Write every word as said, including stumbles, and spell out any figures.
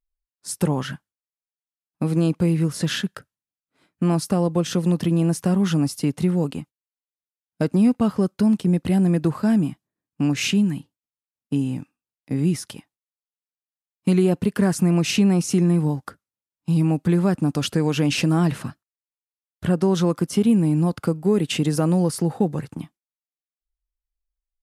строже. В ней появился шик, но стало больше внутренней настороженности и тревоги. От нее пахло тонкими пряными духами, мужчиной и виски. Илья — прекрасный мужчина и сильный волк. Ему плевать на то, что его женщина альфа. Продолжила Катерина, и нотка горечи резанула слух оборотня.